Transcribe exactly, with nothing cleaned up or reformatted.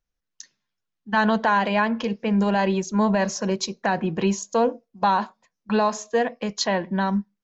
Da notare anche il pendolarismo verso le città di Bristol, Bath, Gloucester e Cheltenham.